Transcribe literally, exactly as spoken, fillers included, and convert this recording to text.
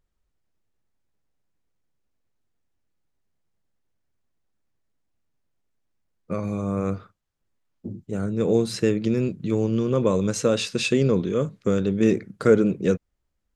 Aa, yani o sevginin yoğunluğuna bağlı. Mesela işte şeyin oluyor. Böyle bir karın ya